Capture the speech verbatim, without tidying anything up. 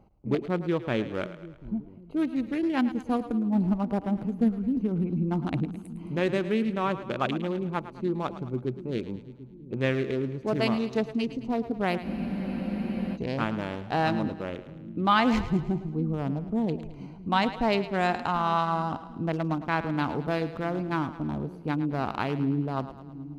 Which one's your favourite? George, you've really undersold them and want them I got them because they're really, really nice. No, they're really nice, but like, you know when you have too much of a good thing, and there it was just well, too then much. You just need to take a break. Yeah. I know, um, I'm on a break. My, we were on a break. My favourite are Melo Macarona, although growing up when I was younger, I loved